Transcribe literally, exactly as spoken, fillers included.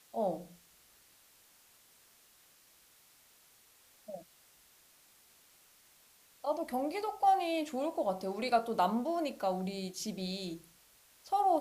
어, 어. 나도 경기도권이 좋을 것 같아. 우리가 또 남부니까 우리 집이 서로